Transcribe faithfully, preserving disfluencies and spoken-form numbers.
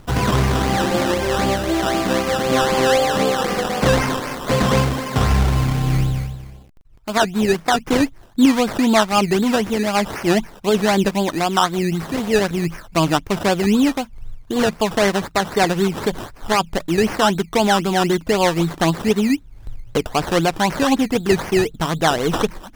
Radio Le Taquet, nouveaux sous-marins de nouvelle génération rejoindront la marine du C G R U dans un proche avenir. Les forces aérospatiales russes frappent les centres de commandement des terroristes en Syrie. Et trois soldats français ont été blessés par Daesh